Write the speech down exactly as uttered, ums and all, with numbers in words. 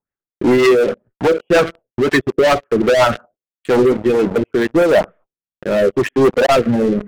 И вот сейчас в этой ситуации, когда человек делает большое дело, существуют разные